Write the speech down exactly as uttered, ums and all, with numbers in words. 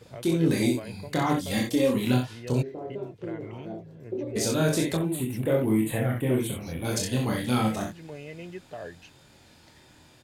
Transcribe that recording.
經理嘉怡啊 Gary 啦，同其實咧，即係今次點解會請阿 Gary 上嚟咧，就因為啦，大